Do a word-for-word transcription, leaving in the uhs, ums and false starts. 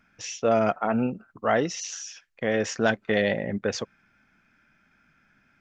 Es ah, Anne Rice, que es la que empezó